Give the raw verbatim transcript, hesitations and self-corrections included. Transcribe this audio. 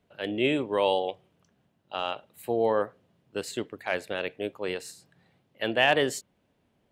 a new role uh, for the suprachiasmatic nucleus, and that is